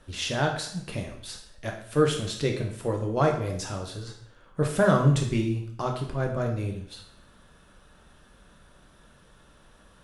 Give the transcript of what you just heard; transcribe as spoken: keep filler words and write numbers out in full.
Shacks and camps, at first mistaken for the white man's houses, were found to be occupied by natives.